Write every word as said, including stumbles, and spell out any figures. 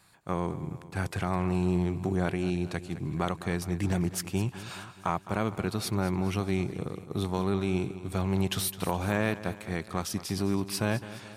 teatrálny, bujarý, taký barokézny, dynamický. A práve preto sme mužovi zvolili veľmi niečo strohé, také klasicizujúce,